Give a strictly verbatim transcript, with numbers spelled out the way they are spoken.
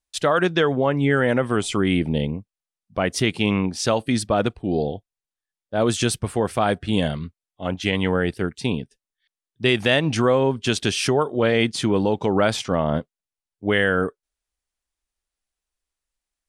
started their one-year anniversary evening by taking selfies by the pool. That was just before five p.m. on January thirteenth. They then drove just a short way to a local restaurant where